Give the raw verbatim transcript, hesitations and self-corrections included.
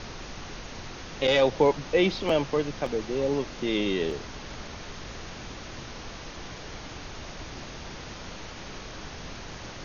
É, o cor... é isso mesmo, cor do cabedelo que...